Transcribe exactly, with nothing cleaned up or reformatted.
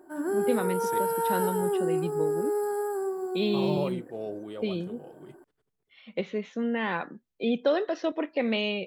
Últimamente Sí. estoy escuchando mucho David Bowie Ay, y Bowie, aguante sí, Bowie. esa es una y todo empezó porque me